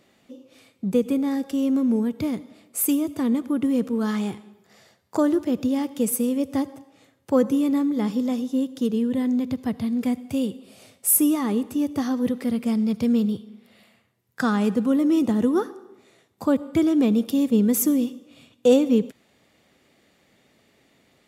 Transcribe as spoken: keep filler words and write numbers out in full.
දෙදෙනාගේම මුවට සිය තනපුඩු එබුවාය. කොළු පැටියා කෙසේ වෙතත් පොදිය නම් ලහි ලහියේ කිරිඋරන්නට පටන් ගත්තේ සිය අයිතිය තහවුරු කරගන්නට මෙනි. කායද බොල මේ දරුවා? කොට්ටල මැණිකේ විමසුවේ ඒ විප